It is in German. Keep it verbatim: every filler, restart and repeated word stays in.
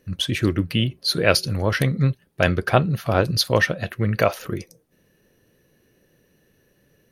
und Psychologie zuerst in Washington beim bekannten Verhaltensforscher Edwin Guthrie.